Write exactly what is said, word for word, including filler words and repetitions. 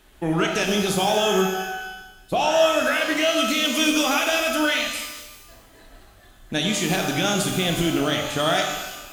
Well, Rick, that means it's all over. It's all over. Grab your guns and canned food. Go hide out at the ranch. Now, you should have the guns, the canned food, and the ranch, all right?